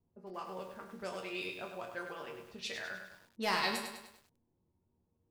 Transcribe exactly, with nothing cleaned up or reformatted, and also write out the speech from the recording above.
the level of comfortability of what they're willing to share. Yeah, I was